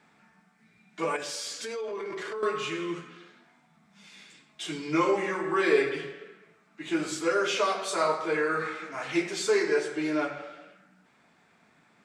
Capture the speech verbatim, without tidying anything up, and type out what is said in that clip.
But I still would encourage you to know your rig, because there are shops out there, and I hate to say this, being a